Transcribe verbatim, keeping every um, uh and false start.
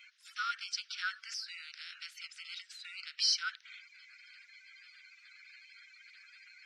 Sadece kendi suyuyla ve sebzelerin suyuyla pişer.